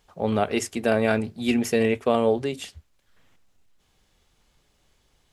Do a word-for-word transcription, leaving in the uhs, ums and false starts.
Onlar eskiden yani yirmi senelik falan olduğu için.